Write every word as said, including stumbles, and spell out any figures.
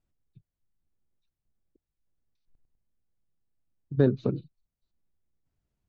बिल्कुल।